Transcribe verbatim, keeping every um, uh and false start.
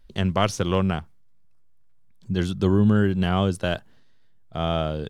and Barcelona. There's the rumor now is that uh,